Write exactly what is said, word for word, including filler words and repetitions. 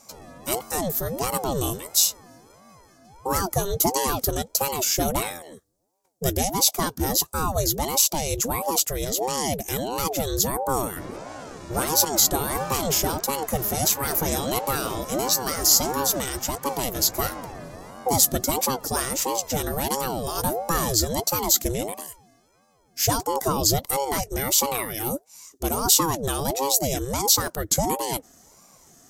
and unforgettable moments. Welcome to the Ultimate Tennis Showdown. The Davis Cup has always been a stage where history is made and legends are born. Rising star Ben Shelton could face Rafael Nadal in his last singles match at the Davis Cup. This potential clash is generating a lot of buzz in the tennis community. Shelton calls it a nightmare scenario, but also acknowledges the immense opportunity